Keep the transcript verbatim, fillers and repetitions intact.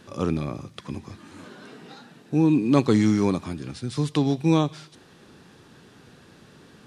あるなとかなんかをなんか言うような感じなんですね。そうすると僕が